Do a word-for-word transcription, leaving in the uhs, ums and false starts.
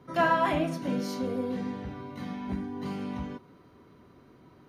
ก็ให้ไปเชื่อ